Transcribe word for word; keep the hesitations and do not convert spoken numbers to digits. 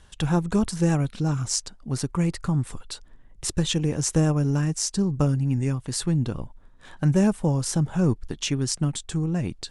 To have got there at last was a great comfort, especially as there were lights still burning in the office window, and therefore some hope that she was not too late.